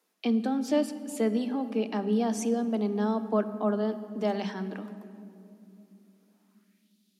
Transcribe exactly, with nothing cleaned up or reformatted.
Entonces se dijo que había sido envenenado por orden de Alejandro.